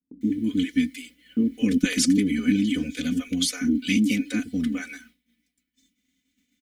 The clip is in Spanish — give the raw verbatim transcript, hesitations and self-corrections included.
Clipetti. Horta escribió el guión de la famosa Leyenda Urbana.